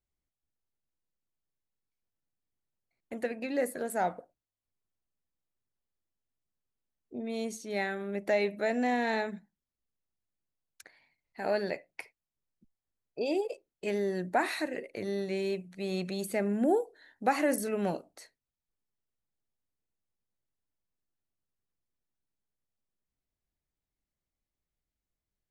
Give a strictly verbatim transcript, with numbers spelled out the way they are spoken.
انت بتجيب لي اسئله صعبه. ماشي يا عم، طيب انا هقول لك. ايه البحر اللي بي بيسموه بحر الظلمات؟